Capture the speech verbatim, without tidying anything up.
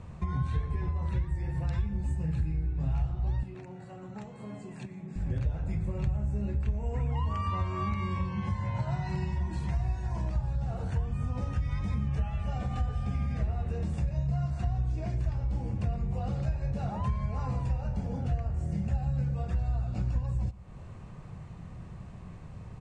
שקל וחצי החיים ושמחים, ארבע קיום חלומות חצופים, ידעתי כבר אז זה לכל החיים. היו שלו על החוזרים, תחת השקיעה בסדר חם שקמו אותם כבר לדבר על חתונה, סיגה לבנה לכוס.